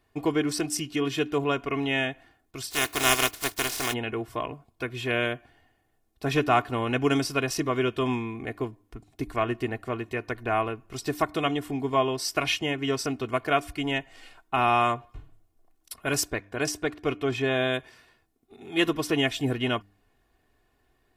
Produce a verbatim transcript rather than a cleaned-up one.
U covidu jsem cítil, že tohle je pro mě prostě jako návrat, ve které jsem ani nedoufal. Takže, takže tak, no, nebudeme se tady asi bavit o tom, jako ty kvality, nekvality a tak dále. Prostě fakt to na mě fungovalo strašně, viděl jsem to dvakrát v kině a respekt, respekt, protože je to poslední akční hrdina.